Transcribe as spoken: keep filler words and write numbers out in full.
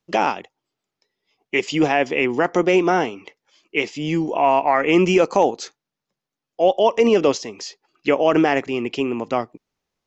God. If you have a reprobate mind, if you are, are in the occult, or, or any of those things, you're automatically in the kingdom of darkness.